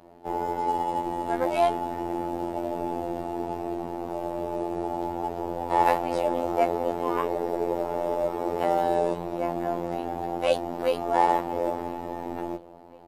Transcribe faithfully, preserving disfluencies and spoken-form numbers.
Remember again? I'm pretty sure this definitely had. Uh, yeah, no, wait, wait, wait, what?